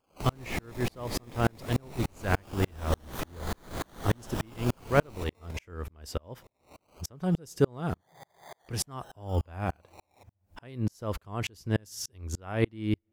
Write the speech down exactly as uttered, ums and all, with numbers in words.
unsure of yourself sometimes, I know exactly how you feel. I used to be incredibly unsure of myself, and sometimes I still am. But it's not all bad. Heightened self-consciousness, anxiety,